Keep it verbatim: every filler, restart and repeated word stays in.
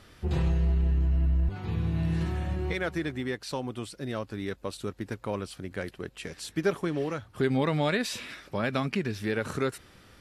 En natuurlik die week saam met ons in die ateljee pastoor Pieter Kalis van die Gateway Church. Pieter, goeiemôre. Goeiemôre Marius. Baie dankie. Dis weer 'n groot